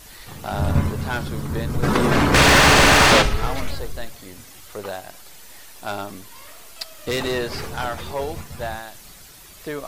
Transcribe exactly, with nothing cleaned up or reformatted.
uh, the times we've been with you. So I want to say thank you for that. Um, it is our hope that through